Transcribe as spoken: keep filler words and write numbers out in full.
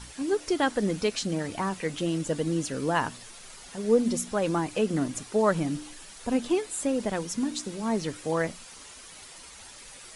I looked it up in the dictionary after James Ebenezer left. I wouldn't display my ignorance afore him, but I can't say that I was much the wiser for it.